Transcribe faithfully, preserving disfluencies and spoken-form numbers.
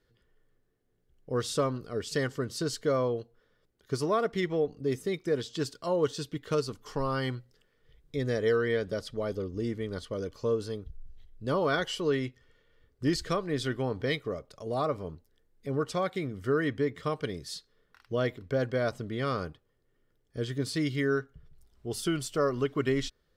or some or San Francisco, because a lot of people, they think that it's just, oh, it's just because of crime in that area. That's why they're leaving. That's why they're closing. No, actually, these companies are going bankrupt, a lot of them. And we're talking very big companies like Bed Bath and Beyond. As you can see here, we'll soon start liquidation